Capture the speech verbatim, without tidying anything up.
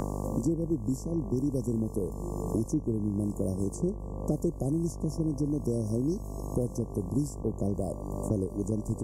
যেভাবে বিশাল বেড়িবাঁধের মতো উঁচু করে নির্মাণ করা হয়েছে তাতে পানি নিষ্কাশনের জন্য দেওয়া হয়নি পর্যাপ্ত ব্রিজ ও কালভার্ট, ফলে উজান থেকে